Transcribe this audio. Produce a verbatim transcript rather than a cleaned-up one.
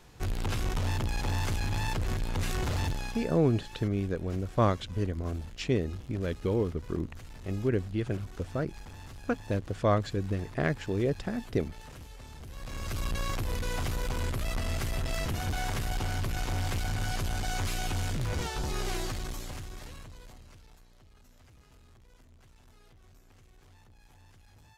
He owned to me that when the fox bit him on the chin, he let go of the brute and would have given up the fight, but that the fox had then actually attacked him.